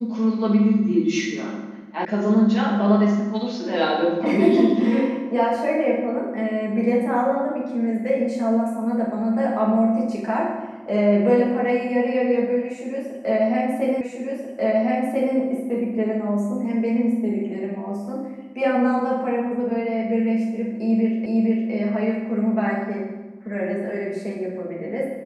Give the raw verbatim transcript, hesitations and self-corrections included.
kurulabilir diye düşünüyorum. Yani kazanınca bana destek olursun herhalde bu konuyla ilgili. Ya şöyle yapalım, e, bileti alalım ikimiz de inşallah sana da bana da amorti çıkar. E, böyle parayı yarı yarıya bölüşürüz. E, hem senin bölüşürüz, e, hem senin istediklerin olsun, hem benim istediklerim olsun. Bir yandan da paramızı böyle birleştirip iyi bir iyi bir e, hayır kurumu belki kurarız. Öyle bir şey yapabiliriz.